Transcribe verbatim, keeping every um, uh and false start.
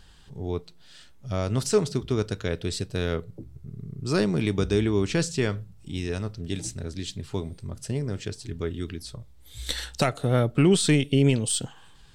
Вот. Но в целом структура такая, то есть это займы, либо долевое участие, и оно там делится на различные формы, там акционерное участие, либо юрлицо. Так, плюсы и минусы.